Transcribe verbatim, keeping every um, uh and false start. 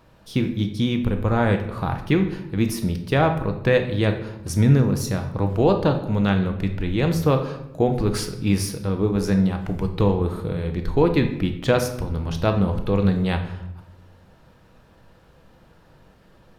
які прибирають Харків від сміття, про те, як змінилася робота комунального підприємства, комплекс із вивезення побутових відходів під час повномасштабного вторгнення